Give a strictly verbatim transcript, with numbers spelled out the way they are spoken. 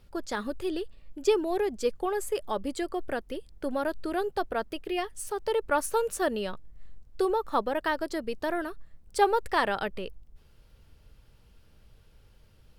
ମୁଁ ଚାହୁଁଥିଲି ଯେ ମୋର ଯେକୌଣସି ଅଭିଯୋଗ ପ୍ରତି ତୁମର ତୁରନ୍ତ ପ୍ରତିକ୍ରିୟା ସତରେ ପ୍ରଶଂସନୀୟ। ତୁମ ଖବରକାଗଜ ବିତରଣ ଚମତ୍କାର ଅଟେ।